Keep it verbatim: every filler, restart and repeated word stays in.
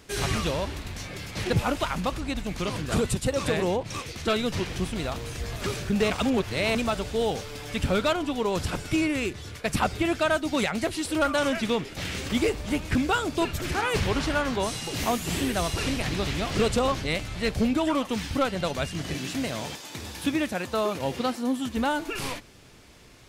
바꾸죠. 근데 바로 또 안 바꾸기에도 좀 그렇습니다. 그렇죠. 체력적으로. 네. 자, 이건 좋, 좋습니다. 근데 아무 못 많이 맞았고 이제 결과론적으로 잡기를 그러니까 잡기를 깔아두고 양잡 실수를 한다는 지금 이게 이제 금방 또 사람의 버릇이라는 건 뭐 바운드 좋습니다만 바뀌는 게 아니거든요. 그렇죠. 예, 이제 공격으로 좀 풀어야 된다고 말씀을 드리고 싶네요. 수비를 잘했던 어, 쿠단스 선수지만